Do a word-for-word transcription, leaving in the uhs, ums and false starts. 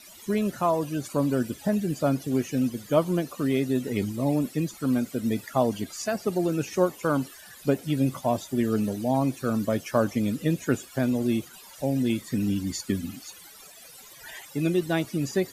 freeing colleges from their dependence on tuition, the government created a loan instrument that made college accessible in the short term, but even costlier in the long term by charging an interest penalty only to needy students. In the mid nineteen sixties,